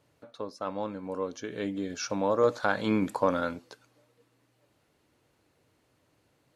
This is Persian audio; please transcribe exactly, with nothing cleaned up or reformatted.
حتی زمان مراجعه شما را تعیین کنند